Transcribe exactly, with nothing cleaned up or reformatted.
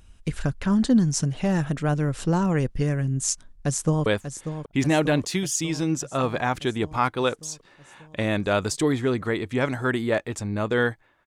if her countenance and hair had rather a flowery appearance, as though... With. As though He's as now though, done two seasons though, of After the Apocalypse, and uh, the story's really great. If you haven't heard it yet, it's another